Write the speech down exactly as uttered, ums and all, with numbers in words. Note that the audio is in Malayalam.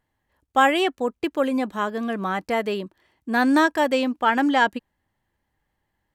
പഴയ പൊട്ടിപ്പൊളിഞ്ഞ ഭാഗങ്ങൾ മാറ്റാതെയും നന്നാക്കാതെയും പണം ലാഭി